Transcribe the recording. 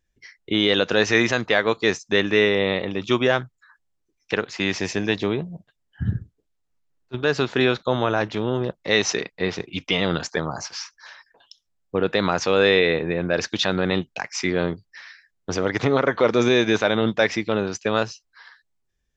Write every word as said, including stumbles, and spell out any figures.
Y el otro es Eddie Santiago, que es del de, el de lluvia. Creo, sí, ese es el de lluvia. Tus besos fríos como la lluvia. Ese, ese. Y tiene unos temazos. Puro temazo de, de andar escuchando en el taxi, weón. No sé por qué tengo recuerdos de, de estar en un taxi con esos temas.